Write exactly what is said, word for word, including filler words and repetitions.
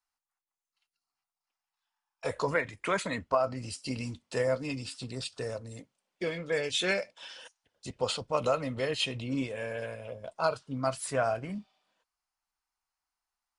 Ecco, vedi, tu adesso mi parli di stili interni e di stili esterni. Io invece ti posso parlare invece di eh, arti marziali